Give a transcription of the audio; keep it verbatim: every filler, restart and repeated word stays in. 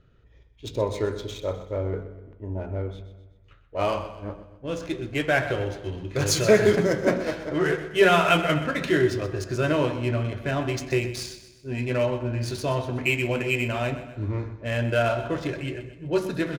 Just all sorts of stuff uh, in that house. Wow. Yeah. Well, let's get let's get back to old school because uh, we're, you know I'm I'm pretty curious about this because I know you know you found these tapes. You know, these are songs from eighty-one to eighty-nine, mm-hmm. and uh, of course, you, you, what's the difference